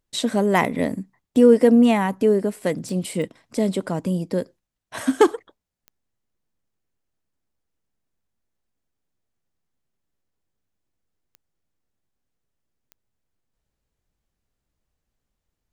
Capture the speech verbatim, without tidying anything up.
适合懒人，丢一个面啊，丢一个粉进去，这样就搞定一顿。